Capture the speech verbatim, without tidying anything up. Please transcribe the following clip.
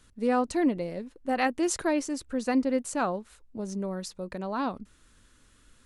The alternative that at this crisis presented itself was nor spoken aloud.